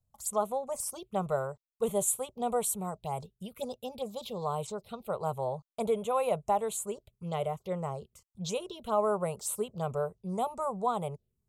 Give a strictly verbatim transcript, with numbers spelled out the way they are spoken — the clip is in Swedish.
level with Sleep Number. With a Sleep Number smart bed, you can individualize your comfort level and enjoy a better sleep night after night. J D Power ranks Sleep Number number one in